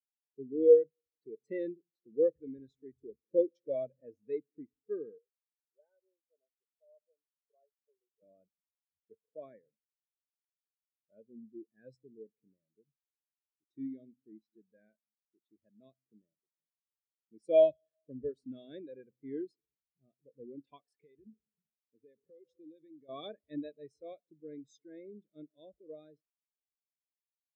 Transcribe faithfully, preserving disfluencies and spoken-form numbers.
the Lord, to attend, to work the ministry, to approach God as they prefer, rather than as the sovereign, Christ-holy God required. Rather than do as the Lord commanded, the two young priests did that which he had not commanded. We saw from verse nine that it appears uh, that they were intoxicated as they approached the living God, and that they sought to bring strange, unauthorized